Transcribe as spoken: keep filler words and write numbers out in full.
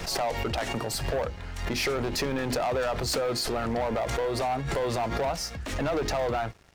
help for technical support. Be sure to tune in to other episodes to learn more about Boson, Boson Plus, and other Teledyne